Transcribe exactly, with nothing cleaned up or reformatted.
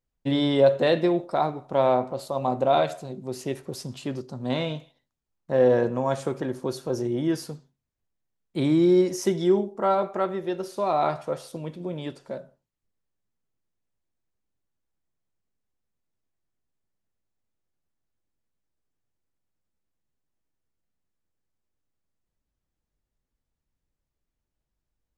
Ele até deu o cargo para para sua madrasta, e você ficou sentido também, é, não achou que ele fosse fazer isso, e seguiu para para viver da sua arte. Eu acho isso muito bonito, cara.